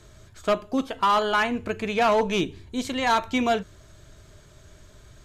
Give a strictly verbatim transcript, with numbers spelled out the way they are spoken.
सब कुछ ऑनलाइन प्रक्रिया होगी, इसलिए आपकी मर्जी